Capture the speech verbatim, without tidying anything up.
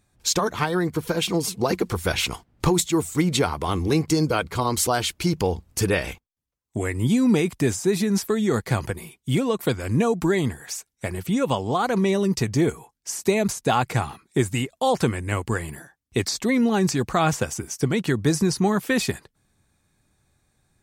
Start hiring professionals like a professional. Post your free job on linkedin dot com slash people today. When you make decisions for your company, you look for the no-brainers. And if you have a lot of mailing to do, Stamps dot com is the ultimate no-brainer. It streamlines your processes to make your business more efficient.